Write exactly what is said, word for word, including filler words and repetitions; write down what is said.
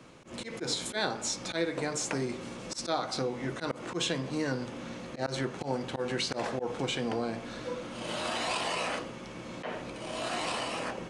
keep this fence tight against the stock, so you're kind of pushing in as you're pulling towards yourself or pushing away.